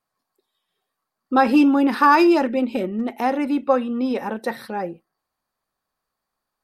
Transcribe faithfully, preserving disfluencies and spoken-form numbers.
Mae hi'n mwynhau erbyn hyn er iddi boeni ar y dechrau.